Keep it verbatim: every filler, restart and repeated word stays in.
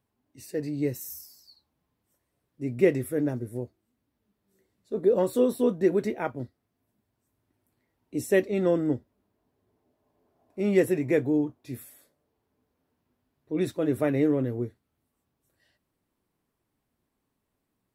He said yes. The girl the friend am before. So okay, on so so day what it happen? He said he no no. In here said the girl go thief. Police come to find him run away.